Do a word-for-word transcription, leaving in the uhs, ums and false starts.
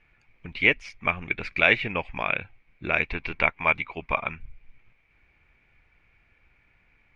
Und jetzt machen wir das Gleiche noch mal, leitete Dagmar die Gruppe an.